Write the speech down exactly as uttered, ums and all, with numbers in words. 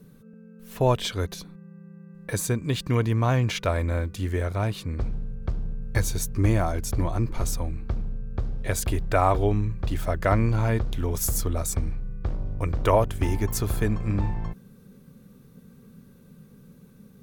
Fortschritt. Es sind nicht nur die Meilensteine, die wir erreichen. Es ist mehr als nur Anpassung. Es geht darum, die Vergangenheit loszulassen und dort Wege zu finden,